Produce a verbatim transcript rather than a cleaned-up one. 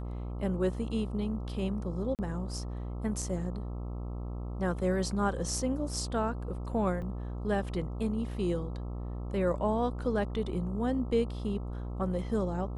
And with the evening came the little mouse and said, "Now there is not a single stalk of corn left in any field. They are all collected in one big heap on the hill out